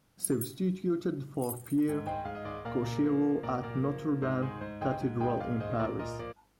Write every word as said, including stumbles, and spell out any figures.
Substituted for Pierre Cochereau at Notre Dame Cathedral in Paris.